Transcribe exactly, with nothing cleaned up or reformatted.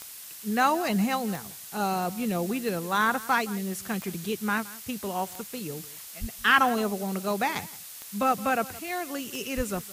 No and hell no. Uh, you know, we did a lot of fighting in this country to get my people off the field, and I don't ever want to go back. But but apparently it is a